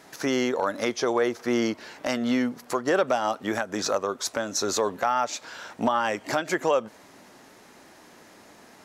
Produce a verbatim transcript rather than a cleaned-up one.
fee or an H O A fee, and you forget about you have these other expenses, or gosh, my country club